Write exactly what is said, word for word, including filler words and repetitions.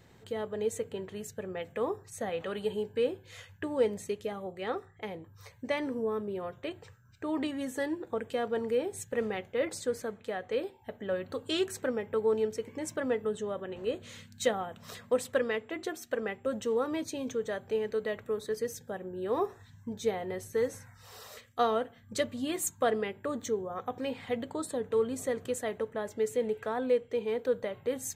क्या बने secondary spermatocyte, और यहीं पे टू एन से क्या हो गया एन। देन हुआ मियोटिक टू डिवीजन और क्या बन गए स्पर्मेटिड्स, जो सब क्या थे हैप्लॉइड। तो एक स्पर्मेटोगोनियम से कितने स्पर्मेटोजोआ बनेंगे चार, और स्पर्मेटिड जब स्पर्मेटोजोआ में चेंज हो जाते हैं तो दैट प्रोसेस इज स्पर्मियोजेनेसिस। और जब ये स्पर्मेटोजोआ अपने हेड को सर्टोली सेल के साइटोप्लाज्म में से निकाल लेते हैं तो दैट इज